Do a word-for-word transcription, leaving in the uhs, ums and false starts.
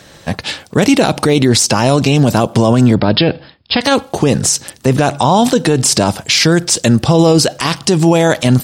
Ready to upgrade your style game without blowing your budget? Check out Quince. They've got all the good stuff, shirts and polos, activewear, and